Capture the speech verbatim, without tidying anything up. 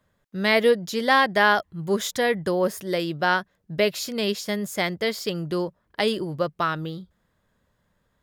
ꯃꯦꯔꯨꯠ ꯖꯤꯂꯥꯗ booster dose ꯂꯩꯕ vaccination ꯁꯦꯟꯇꯔꯁꯤꯡꯗꯨ ꯑꯩ ꯎꯕ ꯄꯥꯝꯃꯤ꯫